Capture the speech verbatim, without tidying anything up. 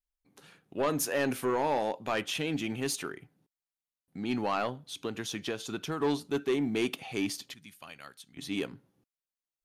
once and for all by changing history. Meanwhile, Splinter suggests to the Turtles that they make haste to the Fine Arts Museum.